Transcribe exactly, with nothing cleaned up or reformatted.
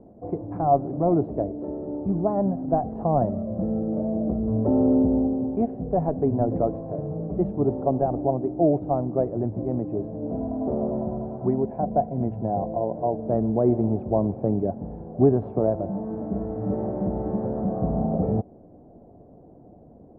powered roller skates. He ran that time. If there had been no drugs test, this would have gone down as one of the all-time great Olympic images. We would have that image now of, of Ben waving his one finger with us forever.